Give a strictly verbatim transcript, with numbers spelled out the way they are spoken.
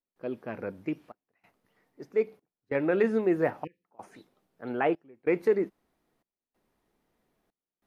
कल का रद्दी पत्र है। इसलिए journalism is a hot coffee and like literature is